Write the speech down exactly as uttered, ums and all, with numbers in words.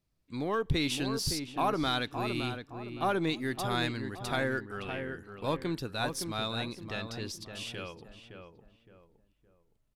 More patience, More patience automatically, automatically automate your time and retire earlier. earlier. Welcome to That Welcome Smiling to that Dentist, Dentist Show. Show.